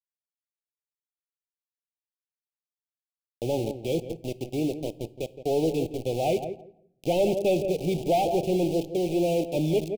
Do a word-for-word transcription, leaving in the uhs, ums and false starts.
Along with Joseph, Nicodemus also stepped forward into the light. John says that he brought with him in verse thirty-nine a mixture